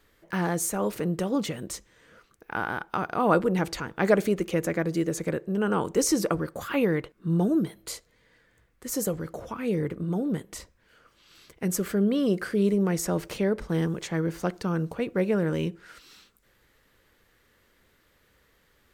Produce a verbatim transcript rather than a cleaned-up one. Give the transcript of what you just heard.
uh, self-indulgent. Uh, oh, I wouldn't have time. I got to feed the kids. I got to do this. I got to, no, no, no. This is a required moment. This is a required moment. And so for me, creating my self-care plan, which I reflect on quite regularly,